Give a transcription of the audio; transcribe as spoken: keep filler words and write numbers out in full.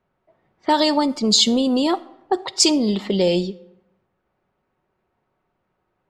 Taɣiwant n ccmini akk ttin leflay.